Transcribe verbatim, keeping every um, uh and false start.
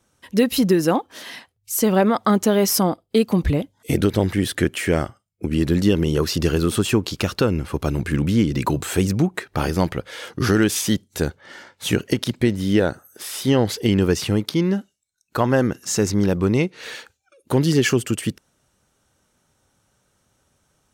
Depuis deux ans, c'est vraiment intéressant et complet. Et d'autant plus que tu as oublié de le dire, mais il y a aussi des réseaux sociaux qui cartonnent. Faut pas non plus l'oublier. Il y a des groupes Facebook, par exemple. Je le cite sur Wikipédia, Science et Innovation Equine. Quand même seize mille abonnés. Qu'on dise les choses tout de suite.